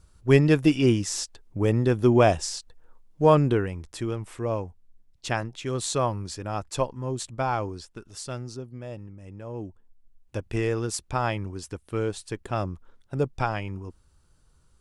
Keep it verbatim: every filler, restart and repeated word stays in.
Wind of the east, wind of the west, wandering to and fro, chant your songs in our topmost boughs that the sons of men may know. The peerless pine was the first to come, and the pine will